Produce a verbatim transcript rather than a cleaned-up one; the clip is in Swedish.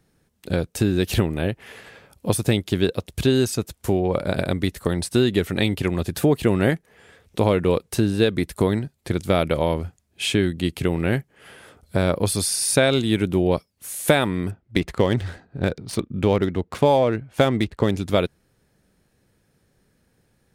eh, tio kronor. Och så tänker vi att priset på en bitcoin stiger från en krona till två kronor. Då har du då tio bitcoin till ett värde av tjugo kronor. Eh, och så säljer du då fem bitcoin. Eh, så då har du då kvar fem bitcoin till ett värde